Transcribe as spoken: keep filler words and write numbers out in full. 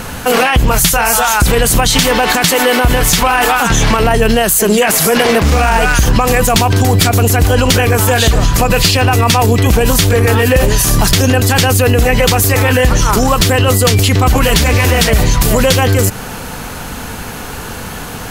Ride my side, vele sibashiye bakhathelena, let's ride. My lioness and yes, vele ngine-pride. Mangenza amaphutha bengisacela ungibekezele, mabekushela ngamahudu vele usibhekelele. Asicine emthandazweni ngeke basekele, uwe kuphela ozongikhipha kule ntekelele. Vule kade